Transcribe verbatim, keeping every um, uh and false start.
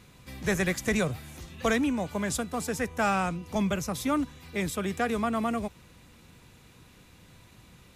desde el exterior. Por ahí mismo comenzó entonces esta conversación en solitario, mano a mano con